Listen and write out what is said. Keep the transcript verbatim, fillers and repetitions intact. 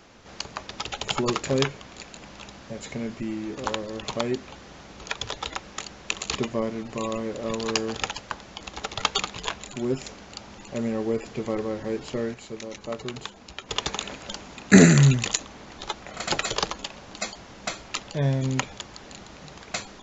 float type. That's going to be our height divided by our width. I mean our width divided by height, sorry, so that backwards. And